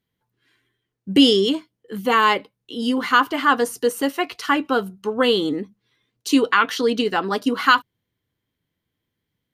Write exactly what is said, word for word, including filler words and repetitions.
B, that you have to have a specific type of brain to actually do them. Like you have